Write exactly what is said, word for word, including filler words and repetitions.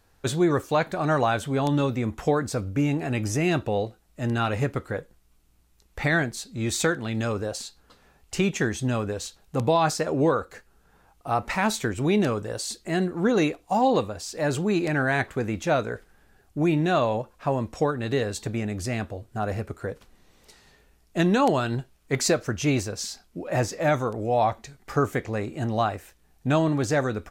As we reflect on our lives, we all know the importance of being an example and not a hypocrite. Parents, you certainly know this. Teachers know this. The boss at work. Uh, pastors, we know this. And really, all of us, as we interact with each other, we know how important it is to be an example, not a hypocrite. And no one, except for Jesus, has ever walked perfectly in life. No one was ever the